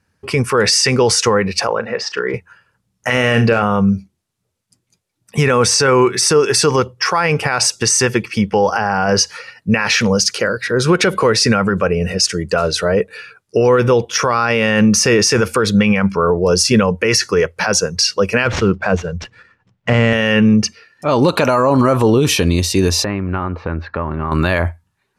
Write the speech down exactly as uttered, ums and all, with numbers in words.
looking for a single story to tell in history. And, um, you know, so so so they'll try and cast specific people as nationalist characters, which, of course, you know, everybody in history does, right? Or they'll try and say, say the first Ming emperor was, you know, basically a peasant, like an absolute peasant. And well, look at our own revolution. You see the same nonsense going on there.